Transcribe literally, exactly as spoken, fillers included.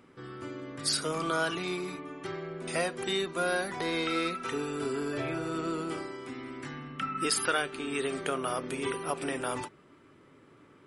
Sonali, happy birthday to you. इस तरह की रिंगटोन आप भी अपने नाम